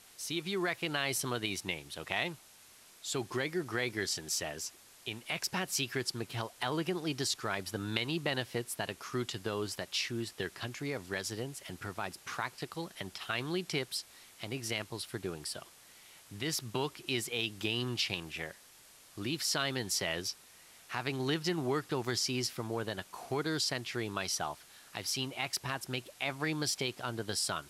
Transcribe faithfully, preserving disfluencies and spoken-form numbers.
See if you recognize some of these names, okay? So Gregor Gregerson says, in Expat Secrets, Mikkel elegantly describes the many benefits that accrue to those that choose their country of residence and provides practical and timely tips and examples for doing so. This book is a game changer. Leif Simon says, having lived and worked overseas for more than a quarter century myself, I've seen expats make every mistake under the sun.